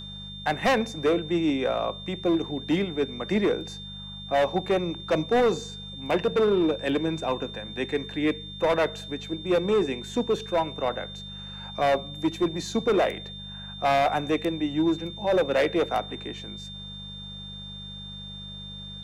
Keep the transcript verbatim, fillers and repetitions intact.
And hence there will be uh, people who deal with materials uh, who can compose multiple elements out of them. They can create products which will be amazing, super strong products, uh, which will be super light, uh, and they can be used in all a variety of applications.